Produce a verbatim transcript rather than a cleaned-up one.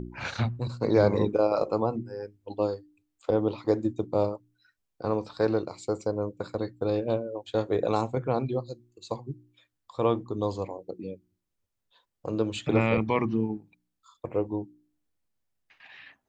يعني اه. ده أتمنى يعني والله. فاهم الحاجات دي بتبقى، أنا متخيل الإحساس إن أنت خارج تلاقيها ومش عارف إيه. أنا على فكرة عندي واحد صاحبي خرج نظر يعني، عنده مشكلة في أنا عينيه، برضو خرجوه.